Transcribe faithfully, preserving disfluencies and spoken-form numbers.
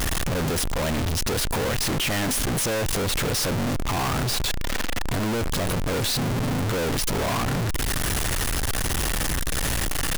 At this point in his discourse, he chanced that Zarathustra suddenly paused, and looked like a person in the greatest alarm.